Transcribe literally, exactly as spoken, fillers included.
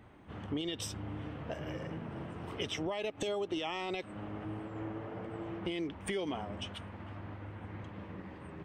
I mean, it's uh, it's right up there with the Ioniq in fuel mileage.